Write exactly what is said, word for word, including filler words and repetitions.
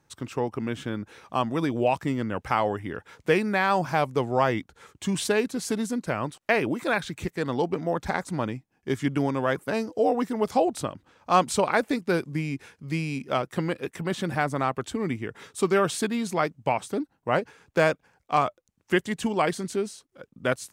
Control Commission um, really walking in their power here. They now have the right to say to cities and towns, hey, we can actually kick in a little bit more tax money if you're doing the right thing, or we can withhold some. Um, so I think that the the uh, com- commission has an opportunity here. So there are cities like Boston, right, that uh, fifty-two licenses, that's